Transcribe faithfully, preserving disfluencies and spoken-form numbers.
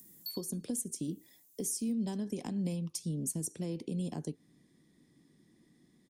For simplicity, assume none of the unnamed teams has played any other